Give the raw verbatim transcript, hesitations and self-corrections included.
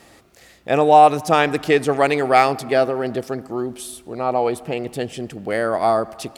And a lot of the time, the kids are running around together in different groups. We're not always paying attention to where our particular